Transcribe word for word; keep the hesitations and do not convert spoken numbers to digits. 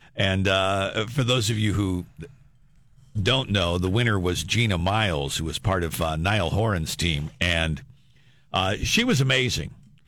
And uh, for those of you who don't know, the winner was Gina Miles, who was part of uh, Niall Horan's team. And uh, she was amazing.